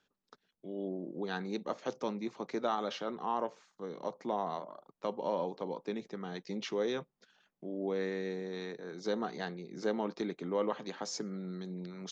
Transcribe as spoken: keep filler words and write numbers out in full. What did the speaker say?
و- ويعني يبقى في حتة نظيفة كده علشان أعرف أطلع طبقة أو طبقتين اجتماعيتين شوية. وزي ما يعني زي ما قلت لك اللي هو الواحد يحسن من